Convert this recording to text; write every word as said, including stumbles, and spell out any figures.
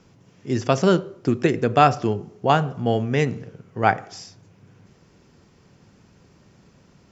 it's faster to take the bus to One Moulmein Rise.